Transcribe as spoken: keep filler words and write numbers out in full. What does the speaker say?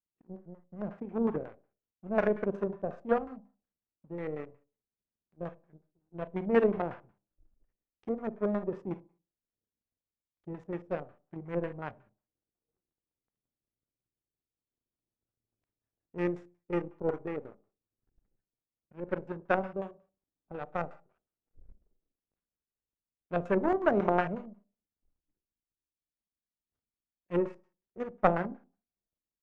una figura, una representación de la, la primera imagen. ¿Qué me pueden decir? ¿Qué es esa primera imagen? Es el Cordero, representando a la Pascua. La segunda imagen es el pan,